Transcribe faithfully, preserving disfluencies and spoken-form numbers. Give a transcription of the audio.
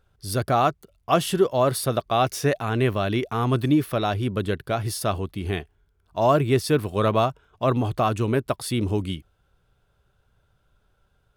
زکوٰۃ، عشر اور صدقات سے آنے والی آمدنی فلاحی بجٹ کا حصہ ہوتی ہیں اور یہ صرف غرباء اور محتاجوں میں تقسیم ہوگی۔